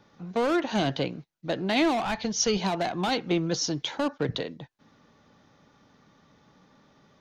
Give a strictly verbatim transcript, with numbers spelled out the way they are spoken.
bird hunting, but now I can see how that might be misinterpreted.